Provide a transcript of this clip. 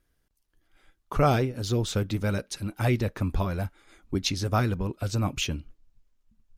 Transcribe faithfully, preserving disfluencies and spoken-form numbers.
Cray has also developed an Ada compiler which is available as an option.